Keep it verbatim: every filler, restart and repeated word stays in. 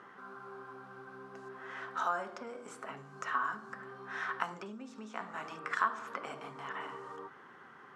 Heute ist ein Tag, an dem ich mich an meine Kraft erinnere.